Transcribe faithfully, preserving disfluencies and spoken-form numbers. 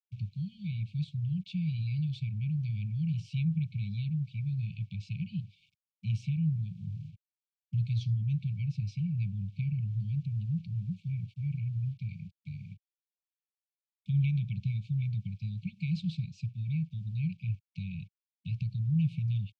tocó y fue su noche y ellos se armaron de valor y siempre creyeron que iban a, a pasar y hicieron lo, lo que en su momento el Barça hacía, de volcar a los noventa minutos, ¿no? Fue, fue realmente este, fue un lindo partido, fue un lindo partido. Creo que eso se, se podría tornar hasta, hasta como una final,